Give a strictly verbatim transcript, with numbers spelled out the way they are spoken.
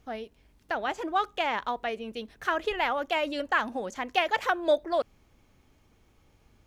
เฮ้ยแต่ว่าฉันว่าแกเอาไปจริงๆคราวที่แล้วอะแกยืมต่างหูฉันแกก็ทำมุกหลุด